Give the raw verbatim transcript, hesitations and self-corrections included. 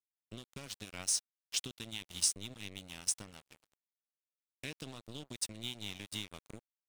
но каждый раз что-то необъяснимое меня останавливало. Это могло быть мнение людей вокруг,